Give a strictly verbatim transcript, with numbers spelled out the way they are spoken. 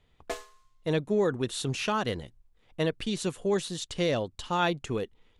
and a gourd with some shot in it, and a piece of horse's tail tied to it